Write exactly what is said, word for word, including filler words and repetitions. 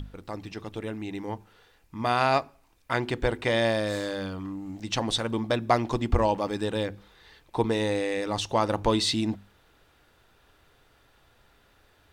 per tanti giocatori al minimo, ma anche perché diciamo sarebbe un bel banco di prova vedere come la squadra poi si